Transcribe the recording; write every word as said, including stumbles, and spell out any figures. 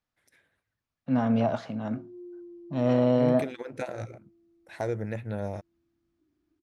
نعم يا أخي، نعم. ممكن آه، لو انت حابب ان احنا